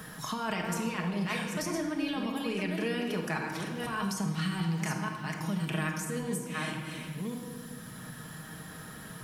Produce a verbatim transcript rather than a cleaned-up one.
ข้ออะไรก็สักอย่างหนึ่งเพราะฉะนั้นวันนี้เรามาคุยกันเรื่องเกี่ยวกับความสัมพันธ์กับคนรักซึ่ง